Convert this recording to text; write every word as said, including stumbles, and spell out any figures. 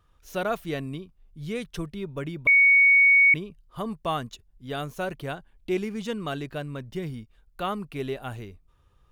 सराफ यांनी ये छोटी बडी बात आणि हम पांच यांसारख्या टेलिव्हिजन मालिकांमध्येही काम केले आहे.